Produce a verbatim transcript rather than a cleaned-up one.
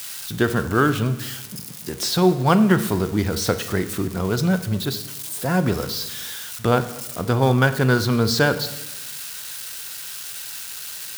It's a different version. It's so wonderful that we have such great food now, isn't it? I mean, just fabulous. But the whole mechanism is set